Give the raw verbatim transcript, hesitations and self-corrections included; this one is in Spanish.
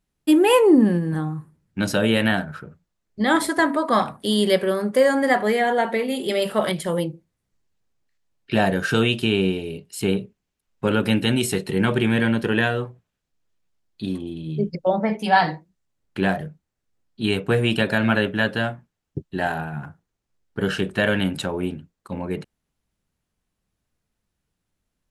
Tremendo. No sabía nada yo. No, yo tampoco. Y le pregunté dónde la podía ver la peli y me dijo en Chauvin. Claro, yo vi que se, por lo que entendí, se estrenó primero en otro lado Sí, y, tipo un festival. claro, y después vi que acá en Mar del Plata la proyectaron en Chauvin, como que